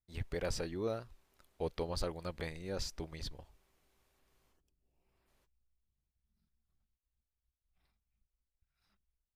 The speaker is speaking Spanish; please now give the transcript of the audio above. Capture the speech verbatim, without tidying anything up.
y esperas ayuda o tomas algunas medidas tú mismo.